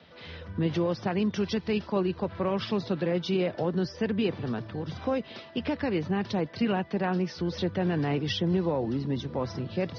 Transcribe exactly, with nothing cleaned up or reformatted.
Među ostalim čućete i koliko prošlost određuje odnos Srbije prema Turskoj i kakav je značaj trilateralnih susreta na najvišem nivou između Bosne i Hercegovine